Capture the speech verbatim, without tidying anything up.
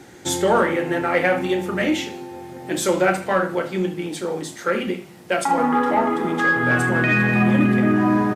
story, and then I have the information. And so that's part of what human beings are always trading. That's why we talk to each other. That's why we communicate.